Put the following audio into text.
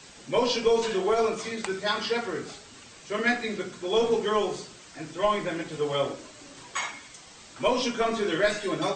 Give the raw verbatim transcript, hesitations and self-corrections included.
Moshe goes to the well and sees the town shepherds tormenting the, the local girls and throwing them into the well. Moshe comes to the rescue and helps